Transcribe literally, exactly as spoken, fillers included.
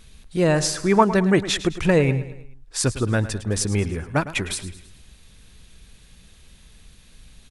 Yes, we want them rich but plain, supplemented Miss Amelia rapturously.